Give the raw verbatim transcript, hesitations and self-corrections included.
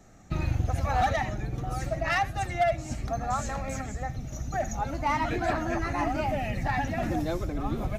Aku dah nak